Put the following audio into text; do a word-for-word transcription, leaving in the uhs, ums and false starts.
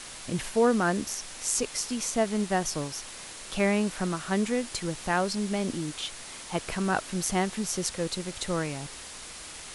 In four months, sixty-seven vessels, carrying from a hundred to a thousand men each, had come up from San Francisco to Victoria.